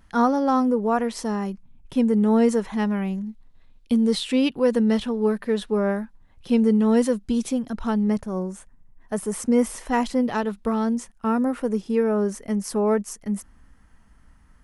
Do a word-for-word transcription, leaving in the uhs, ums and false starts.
All along the waterside came the noise of hammering. In the street where the metal workers were came the noise of beating upon metals, as the smiths fashioned out of bronze armor for the heroes and swords and